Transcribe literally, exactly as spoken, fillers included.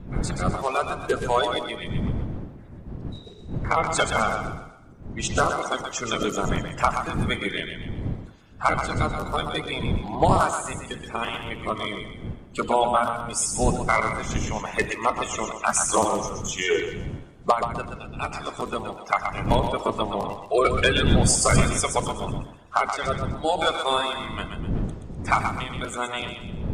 Holland der Folge هر چقدر بیشتر بخوایم چونه بزنیم تخت بگیریم، هر چقدر بخوایم بگیم ما هستیم که تعیین میکنیم که واقعا میسود ارزششون خدمتشون اسرارشون چیه، نقل خودمون، تحقیقات خودمون، علم و ساینس خودمون، هر چقدر ما بخوایم تخمین بزنیم